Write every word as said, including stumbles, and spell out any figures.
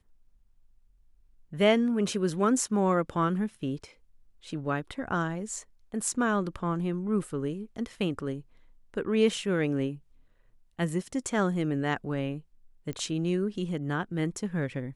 Then, when she was once more upon her feet, she wiped her eyes and smiled upon him ruefully and faintly, but reassuringly, as if to tell him in that way that she knew he had not meant to hurt her.